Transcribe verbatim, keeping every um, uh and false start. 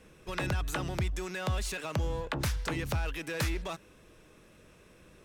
کنه نبضمو میدونه عاشقمو تو یه فرقی داری با